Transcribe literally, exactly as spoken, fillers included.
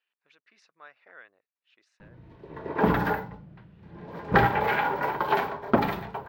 There's a piece of my hair in it, she said.